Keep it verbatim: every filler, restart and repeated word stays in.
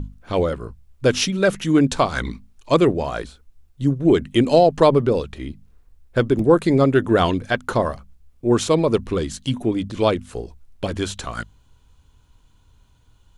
however, that she left you in time. Otherwise, you would, in all probability, have been working underground at Kara, or some other place equally delightful, by this time.